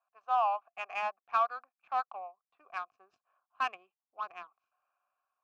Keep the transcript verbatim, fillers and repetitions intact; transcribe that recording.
Dissolve and add powdered charcoal, two ounces, honey, one ounce.